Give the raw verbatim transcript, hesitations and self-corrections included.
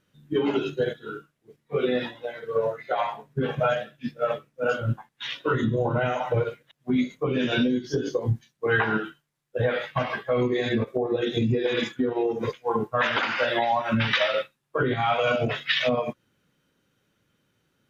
fuel dispenser was put in there. Our shop was built back in two thousand seven, pretty worn out, but we put in a new system where they have to punch a code in before they can get any fuel, before we turn anything on, and they've got a pretty high level of